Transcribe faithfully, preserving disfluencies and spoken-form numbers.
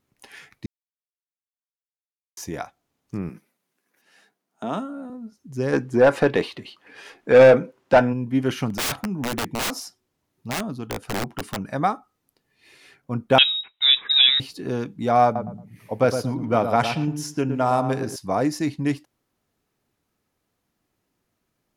Ja. Hm. Ah, sehr, sehr verdächtig. Äh, dann, wie wir schon sagten, Riddick Moss, na, also der Verlobte von Emma. Und dann, äh, ja, ob es der überraschendste Name ist, weiß ich nicht.